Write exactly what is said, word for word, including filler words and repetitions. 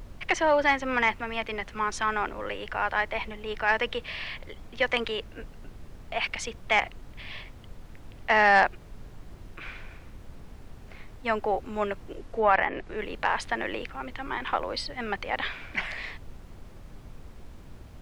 Ehkä se on usein semmoinen, että mä mietin, että mä oon sanonut liikaa tai tehnyt liikaa. Jotenkin, jotenkin ehkä sitten öö, jonkun mun kuoren yli päästänyt liikaa, mitä mä en haluaisi, en mä tiedä.